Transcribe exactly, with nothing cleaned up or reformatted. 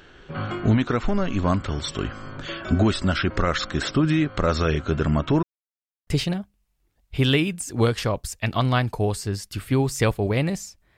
У микрофона Иван Толстой. Гость нашей пражской студии, прозаик и драматург. He leads workshops and online courses to fuel self-awareness,